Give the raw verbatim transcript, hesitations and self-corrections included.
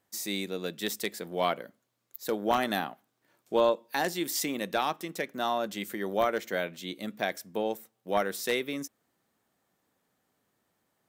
see the logistics of water. So why now? Well, as you've seen, adopting technology for your water strategy impacts both water savings